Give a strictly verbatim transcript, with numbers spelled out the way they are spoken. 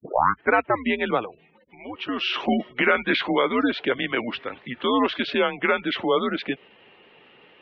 Tratan bien el balón. Muchos ju grandes jugadores que a mí me gustan. Y todos los que sean grandes jugadores que